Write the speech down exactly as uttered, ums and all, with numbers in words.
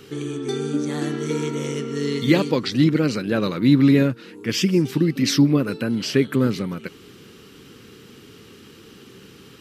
Hi ha pocs llibres enllà de la Bíblia que siguin fruit i suma de tants segles a matar.